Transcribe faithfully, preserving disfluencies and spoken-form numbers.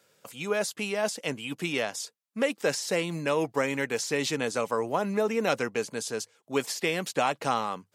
U S P S and U P S. Make the same no-brainer decision as over one million other businesses with Stamps dot com.